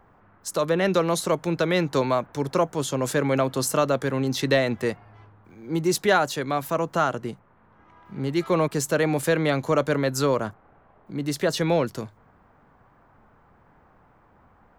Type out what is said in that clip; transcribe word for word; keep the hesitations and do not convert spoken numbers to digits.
Sto venendo al nostro appuntamento, ma purtroppo sono fermo in autostrada per un incidente. Mi dispiace, ma farò tardi. Mi dicono che staremo fermi ancora per mezz'ora. Mi dispiace molto.